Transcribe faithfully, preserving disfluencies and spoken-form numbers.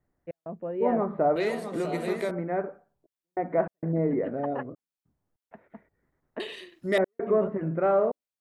No podía. Vos no sabés lo que fue caminar una casa y media, nada más. Me había concentrado